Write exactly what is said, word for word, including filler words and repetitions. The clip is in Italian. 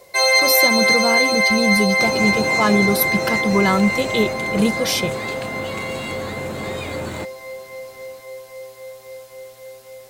Possiamo trovare l'utilizzo di tecniche quali lo spiccato volante e ricochet.